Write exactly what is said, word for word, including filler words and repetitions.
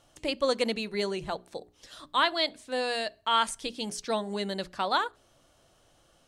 people are going to be really helpful. I went for ass-kicking strong women of colour.